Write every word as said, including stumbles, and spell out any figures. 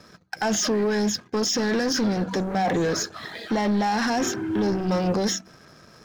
A su vez posee los siguientes barrios: Las Lajas, Los Mangos,